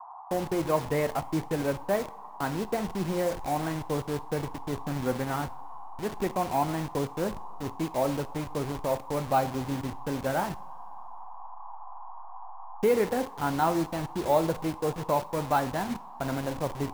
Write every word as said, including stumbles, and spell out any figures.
homepage of their official website, and you can see here online courses, certification, webinars. Just click on online courses to see all the free courses offered by Google Digital Garage. Here it is, and now you can see all the free courses offered by them. Fundamentals of Digital